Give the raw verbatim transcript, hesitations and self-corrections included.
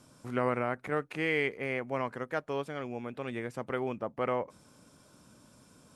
La verdad creo que, eh, bueno, creo que a todos en algún momento nos llega esa pregunta, pero